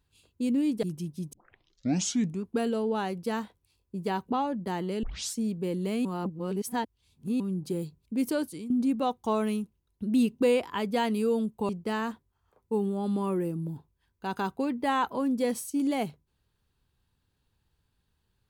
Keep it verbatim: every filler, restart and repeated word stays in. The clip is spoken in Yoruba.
Inú ìjà gidigidi, wọ́n sì dúpẹ́ lọ́wọ́ ajá. Ìjàpá ọ̀dàlẹ̀ lọ sí ibẹ̀ lẹ́yìn agboolé ṣàlàyé oúnjẹ, ibi tó ti ń díbọ́n kọrin bíi pé ajá ni ó ń kọ láti dá ohùn ọmọ rẹ̀ mọ̀. Kàkà kó dá oúnjẹ sílẹ̀